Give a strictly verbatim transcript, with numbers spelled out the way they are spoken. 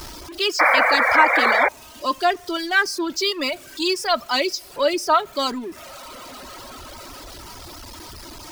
किछु इकट्ठा केलहुँ, ओकर तुलना सूचीमे की सब अछि ओहिसँ करू।